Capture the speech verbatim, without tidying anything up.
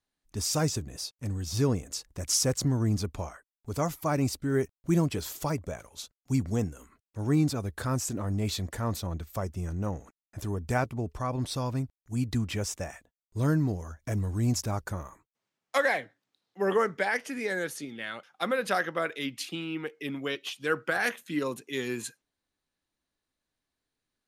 decisiveness, and resilience that sets Marines apart. With our fighting spirit, we don't just fight battles, we win them. Marines are the constant our nation counts on to fight the unknown. And through adaptable problem solving, we do just that. Learn more at marines dot com. Okay, we're going back to the N F C now. I'm going to talk about a team in which their backfield is